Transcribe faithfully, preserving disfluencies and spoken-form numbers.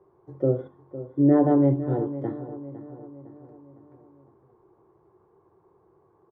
Nada me falta.